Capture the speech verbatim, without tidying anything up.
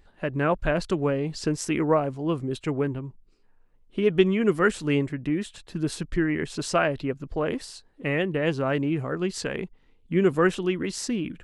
had now passed away since the arrival of Mister Wyndham. He had been universally introduced to the superior society of the place, and, as I need hardly say, universally received